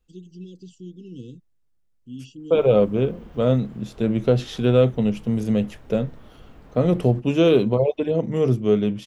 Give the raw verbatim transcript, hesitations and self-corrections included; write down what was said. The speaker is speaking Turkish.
Peki cumartesi uygun mu? Bir işim yok. Süper abi. Ben işte birkaç kişiyle daha konuştum bizim ekipten. Kanka topluca bayağıdır yapmıyoruz böyle bir